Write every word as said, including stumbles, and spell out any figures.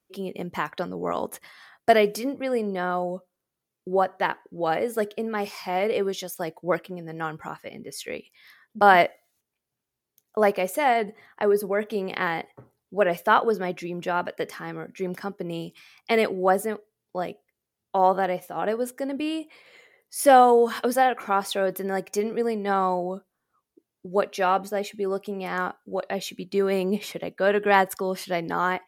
making an impact on the world. But I didn't really know what that was. Like in my head, it was just like working in the nonprofit industry. But like I said, I was working at what I thought was my dream job at the time, or dream company, and it wasn't like all that I thought it was going to be. So I was at a crossroads and like didn't really know what jobs I should be looking at, what I should be doing. Should I go to grad school? Should I not?